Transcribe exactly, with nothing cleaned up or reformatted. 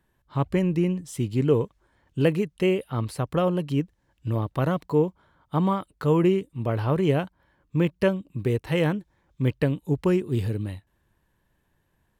ᱦᱟᱯᱮᱱ ᱫᱤᱱ ᱥᱤᱜᱤᱞᱚᱜ ᱞᱟᱹᱜᱤᱫᱛᱮ ᱟᱢ ᱥᱟᱯᱲᱟᱣ ᱞᱟᱹᱜᱤᱫ ᱱᱚᱣᱟ ᱯᱟᱨᱟᱵᱽ ᱠᱚ ᱟᱢᱟᱜ ᱠᱟᱹᱣᱰᱤ ᱵᱟᱲᱦᱟᱣ ᱨᱮᱭᱟᱜ ᱢᱤᱫᱴᱟᱝ ᱵᱮᱼᱛᱷᱟᱹᱭᱟᱱ ᱢᱤᱫᱴᱟᱝ ᱩᱯᱟᱹᱭ ᱩᱭᱦᱟᱹᱨ ᱢᱮ ᱾